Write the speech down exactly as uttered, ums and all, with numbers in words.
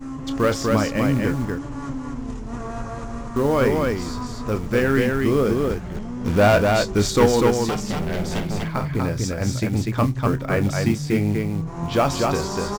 express, express my, my anger, anger. Destroys the very, very good, good that, that the soul, the soul is seeking happiness, happiness and seeking comfort. I'm seeking justice. justice.